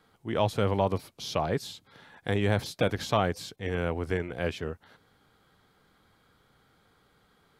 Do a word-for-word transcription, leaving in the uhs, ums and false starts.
We also have a lot of sites, and you have static sites uh, within Azure.